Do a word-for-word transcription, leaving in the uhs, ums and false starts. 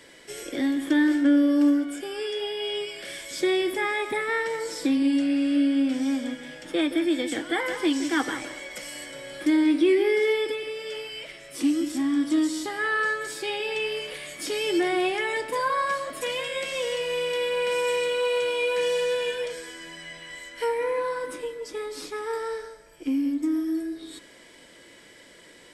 缘分不停，谁在担心？谢谢这期这首《真情告白》的雨滴，轻敲着伤心，凄美而动听。而我听见下雨的。